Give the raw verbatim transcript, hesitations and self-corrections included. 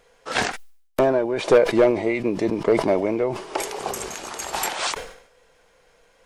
Man, I wish that young Hayden didn't break my window.